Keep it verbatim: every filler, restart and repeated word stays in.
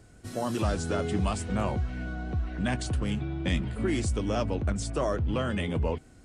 Formulas that you must know. Next we increase the level and start learning about